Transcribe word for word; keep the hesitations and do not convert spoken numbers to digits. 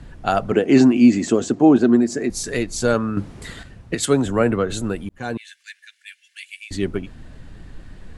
uh, but it isn't easy. So I suppose, I mean, it's it's it's um, it swings and roundabouts, isn't it? You can use a claim company; it will make it easier, but you